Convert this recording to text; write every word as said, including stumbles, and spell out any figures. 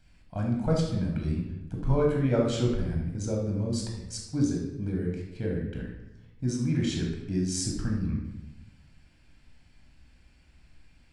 Unquestionably, the poetry of Chopin is of the most exquisite lyric character. His leadership is supreme.